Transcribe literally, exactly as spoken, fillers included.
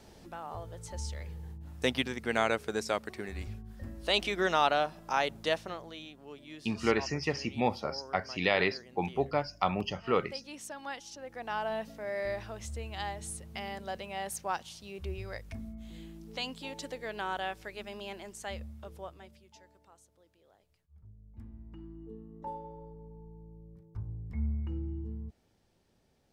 about all of its history. Thank you to the Granada for this opportunity. Thank you, Granada. I definitely will use Inflorescencias cimosas, axilares, con pocas a muchas flores. Thank you so much to the Granada for hosting us and letting us watch you do your work. Thank you to the Granada for giving me an insight of what my future could possibly be like.